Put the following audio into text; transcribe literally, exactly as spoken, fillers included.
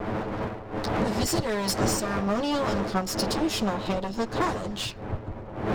The visitor is the ceremonial and constitutional head of the college.